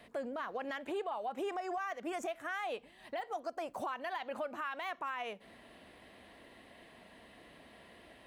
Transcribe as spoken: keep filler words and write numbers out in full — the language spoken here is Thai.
ตึงมากวันนั้นพี่บอกว่าพี่ไม่ว่าแต่พี่จะเช็คให้และปกติขวัญนั่นแหละเป็นคนพาแม่ไป